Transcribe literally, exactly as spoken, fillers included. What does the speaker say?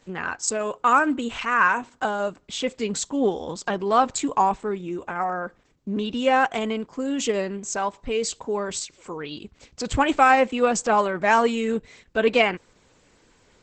that. So on behalf of Shifting Schools, I'd love to offer you our Media and Inclusion self-paced course free. It's a twenty-five U S dollar value, but again,